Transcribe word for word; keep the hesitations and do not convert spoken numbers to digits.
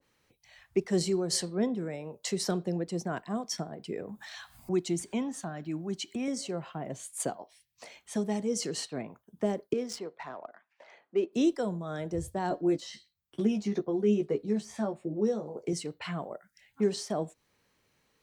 because you are surrendering to something which is not outside you, which is inside you, which is your highest self. So that is your strength. That is your power. The ego mind is that which leads you to believe that your self-will is your power. Your self